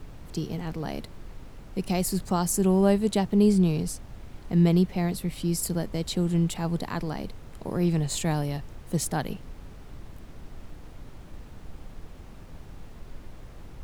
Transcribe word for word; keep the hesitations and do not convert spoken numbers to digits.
in Adelaide. The case was plastered all over Japanese news, and many parents refused to let their children travel to Adelaide, or even Australia, for study.